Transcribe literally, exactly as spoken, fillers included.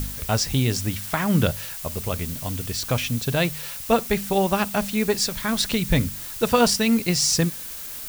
as he is the founder of the plugin under discussion today. But before that, a few bits of housekeeping. The first thing is simple.